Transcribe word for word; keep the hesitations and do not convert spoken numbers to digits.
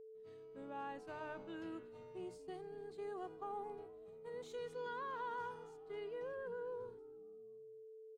Her eyes are blue, he sends you a poem, and she's lost to you.